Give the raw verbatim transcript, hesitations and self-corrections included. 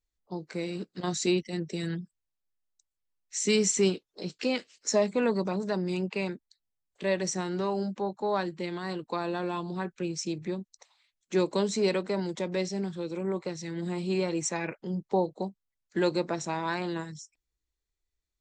Ok, no, sí, te entiendo. Sí, sí, es que, ¿sabes qué? Lo que pasa también que, regresando un poco al tema del cual hablábamos al principio, yo considero que muchas veces nosotros lo que hacemos es idealizar un poco lo que pasaba en las